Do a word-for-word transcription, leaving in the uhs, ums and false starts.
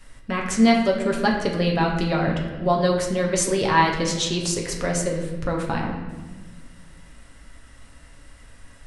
Maxineff looked reflectively about the yard, while Noakes nervously eyed his chief's expressive profile.